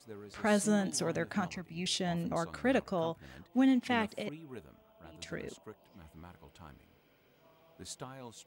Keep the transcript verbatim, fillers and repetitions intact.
presence or their contribution are critical, when in fact it isn't true. The style's